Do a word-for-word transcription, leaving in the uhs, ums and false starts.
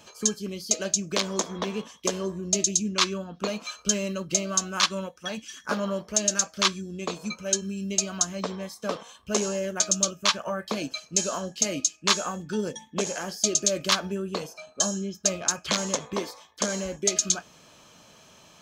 Switching and shit like you gay hoes, you nigga. Gay hoes, you nigga. You know you don't play. Playing no game, I'm not gonna play. I don't know play and I play you, nigga. You play with me, nigga, I'ma have you messed up. Play your ass like a motherfucking arcade. Nigga on K. Nigga, I'm good. Nigga, I shit bad, got millions. On this thing, I turn that bitch. Turn that bitch from my